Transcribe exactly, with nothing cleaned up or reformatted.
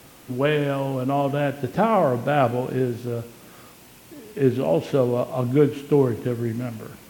whale and all that. The Tower of Babel is uh, is also a, a good story to remember.